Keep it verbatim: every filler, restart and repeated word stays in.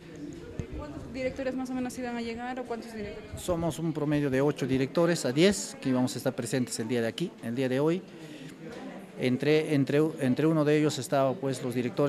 ¿Cuántos directores más o menos iban a llegar o cuántos directores? Somos un promedio de ocho directores a diez que íbamos a estar presentes el día de aquí, el día de hoy. Entre, entre, entre uno de ellos estaban pues los directores